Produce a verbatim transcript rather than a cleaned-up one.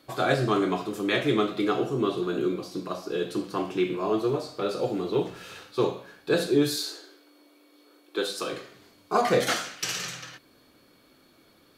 auf der Eisenbahn gemacht und von Märklin waren die Dinger auch immer so, wenn irgendwas zum, Bas äh, zum Zusammenkleben war und sowas, war das auch immer so. So, das ist das Zeug. Okay.